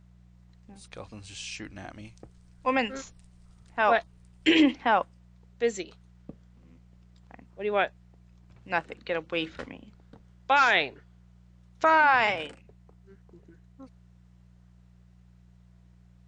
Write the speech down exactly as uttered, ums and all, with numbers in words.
Skeleton's just shooting at me. Woman's. Help. What? Help. Busy. Fine. What do you want? Nothing. Get away from me. Fine. Fine.